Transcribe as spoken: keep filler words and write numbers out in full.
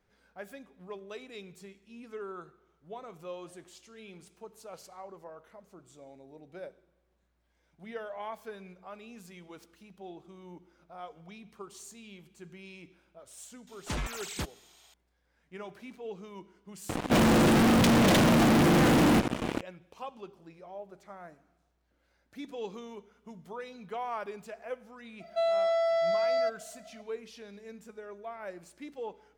I think relating to either one of those extremes puts us out of our comfort zone a little bit. We are often uneasy with people who uh, we perceive to be uh, super spiritual. You know, people who, who speak and publicly all the time. People who, who bring God into every uh, minor situation into their lives. People